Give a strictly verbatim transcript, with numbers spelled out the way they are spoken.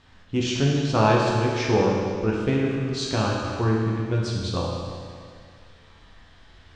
He strained his eyes to make sure, but it faded from the sky before he could convince himself.